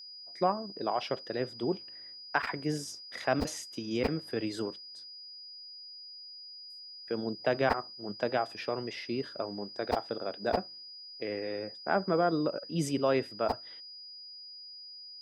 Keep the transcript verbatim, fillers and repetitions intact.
اطلع العشر تلاف دول احجز خمس ايام في ريزورت، في منتجع منتجع في شرم الشيخ او منتجع في الغردقة. عارف ما بقى ايزي لايف بقى،